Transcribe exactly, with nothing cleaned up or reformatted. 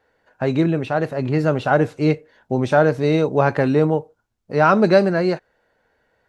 هيجيب لي مش عارف اجهزه مش عارف ايه ومش عارف ايه وهكلمه. يا عم جاي من اي